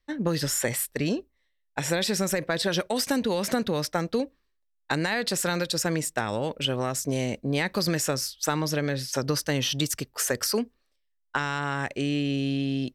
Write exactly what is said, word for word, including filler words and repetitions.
boli to sestry a strašne som sa im páčila, že ostan tu, ostan tu, ostan tu. A najväčšia sranda, čo sa mi stalo, že vlastne nejako sme sa, samozrejme, sa dostaneš vždycky k sexu a i